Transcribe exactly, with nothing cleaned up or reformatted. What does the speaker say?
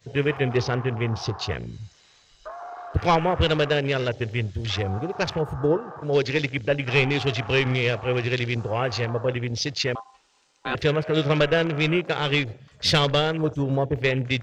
devait descendre devient septième. Trois mois après Ramadan, il y a la devient douzième. Le classement football, comment on va dire l'équipe d'Aligrené soit première, après on va dire elle devient troisième, après elle devient septième. Finalement, quand le Ramadan vient, quand arrive Chaban, le tour, moi, peut faire une